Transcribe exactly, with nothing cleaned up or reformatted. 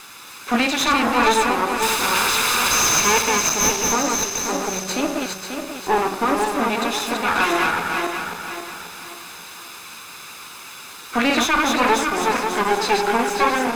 Politischer Populismus ohne kunstpolitisch zu beeinigen. Politischer Populismus reduziert Künstlerinnen